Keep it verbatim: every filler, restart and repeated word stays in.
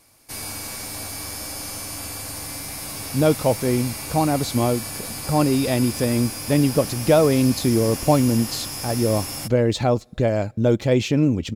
No coffee, can't have a smoke, can't eat anything. Then you've got to go into your appointments at your various healthcare location, which